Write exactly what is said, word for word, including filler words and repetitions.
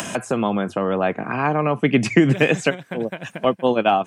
had some moments where we're like, I don't know if we could do this or pull, or pull it off.